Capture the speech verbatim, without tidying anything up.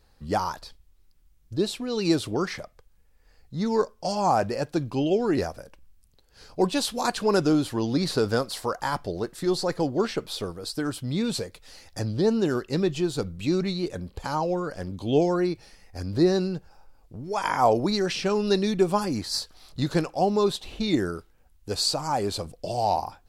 yacht. This really is worship. You are awed at the glory of it. Or just watch one of those release events for Apple. It feels like a worship service. There's music, and then there are images of beauty and power and glory, and then, wow, we are shown the new device. You can almost hear the sighs of awe